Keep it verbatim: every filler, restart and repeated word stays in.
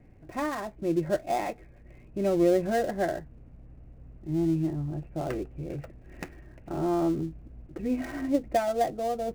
past, maybe her ex, you know, really hurt her. Anyhow, that's probably the case. Um, three, it's got to let go of those